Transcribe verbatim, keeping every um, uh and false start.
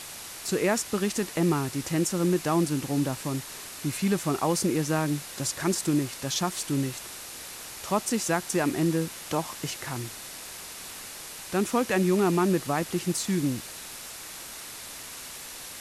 Zuerst berichtet Emma, die Tänzerin mit Down-Syndrom, davon, wie viele von außen ihr sagen, das kannst du nicht, das schaffst du nicht. Trotzig sagt sie am Ende, doch, ich kann. Dann folgt ein junger Mann mit weiblichen Zügen.